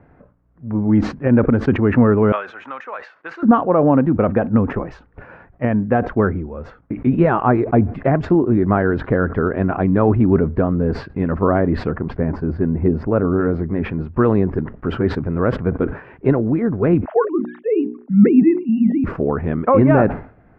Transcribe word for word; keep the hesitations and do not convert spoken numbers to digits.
we end up in a situation where we realize there's no choice. This is not what I want to do, but I've got no choice. And that's where he was. Yeah, I, I absolutely admire his character, and I know he would have done this in a variety of circumstances, and his letter of resignation is brilliant and persuasive and the rest of it, but in a weird way, Portland State made it easy for him oh, in yeah. that